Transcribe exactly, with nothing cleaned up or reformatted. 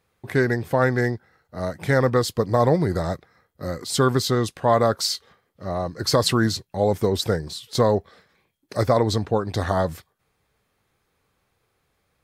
locating, finding uh, cannabis, but not only that, uh, services, products, um, accessories, all of those things. So I thought it was important to have